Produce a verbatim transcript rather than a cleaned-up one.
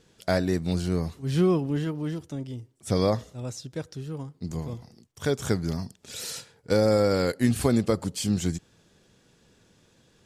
Allez, bonjour. Bonjour, bonjour, bonjour Tanguy. Ça va? Ça va super toujours. Hein. Bon, bon, très très bien. Euh, une fois n'est pas coutume, je dis